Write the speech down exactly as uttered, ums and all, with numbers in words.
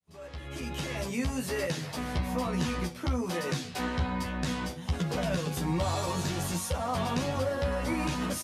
But he can't use it, if only he could prove it. Well, tomorrow's just a song away.